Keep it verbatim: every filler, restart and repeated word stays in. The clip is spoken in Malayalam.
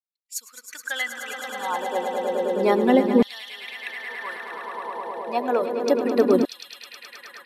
സുഹൃത്തുക്കളെ ഞങ്ങളെ ഞങ്ങൾ ഒറ്റപ്പെട്ടു പോലും